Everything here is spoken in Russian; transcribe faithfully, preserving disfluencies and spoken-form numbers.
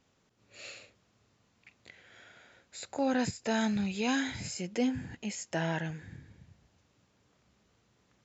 скоро стану я седым и старым